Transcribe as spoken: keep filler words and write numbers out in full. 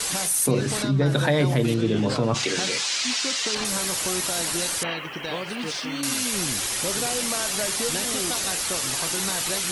そうです。意外と早いタイミングでもうそうなってるんで。